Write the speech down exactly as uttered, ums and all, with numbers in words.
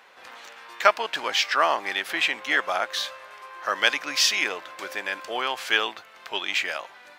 Coupled to a strong and efficient gearbox, hermetically sealed within an oil-filled pulley shell.